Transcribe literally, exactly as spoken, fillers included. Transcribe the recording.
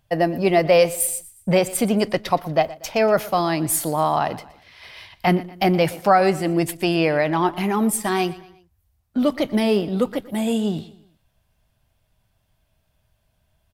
them, you know, they're, they're sitting at the top of that terrifying slide and, and they're frozen with fear. And, I, and I'm saying, look at me, look at me.